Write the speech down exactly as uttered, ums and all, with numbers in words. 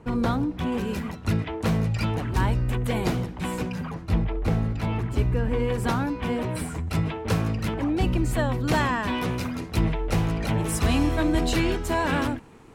A monkey that liked to dance, tickle his armpits and make himself laugh. He'd swing from the treetop